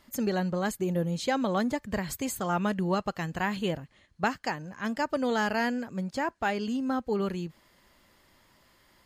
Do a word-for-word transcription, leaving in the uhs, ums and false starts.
covid sembilan belas di Indonesia melonjak drastis selama dua pekan terakhir. Bahkan, angka penularan mencapai lima puluh ribu.